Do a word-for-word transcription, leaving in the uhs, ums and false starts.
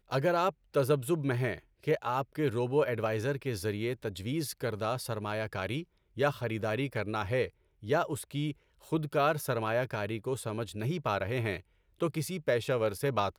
اگر آپ تذبذب میں ہیں کہ آپ کے روبو ایڈوائزر کے ذریعے تجویز کردہ سرمایہ کاری یا خریداری کرنا ہے یا اس کی خود کار سرمایہ کاری کو سمجھ نہیں پا رہے ہیں، تو کسی پیشہ ور سے بات